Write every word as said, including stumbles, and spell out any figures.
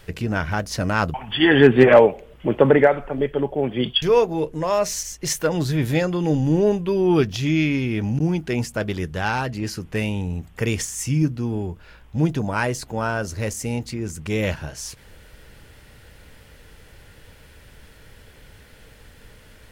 aqui na Rádio Senado. Bom dia, Gesiel. Muito obrigado também pelo convite. Diogo, nós estamos vivendo num mundo de muita instabilidade, isso tem crescido muito mais com as recentes guerras.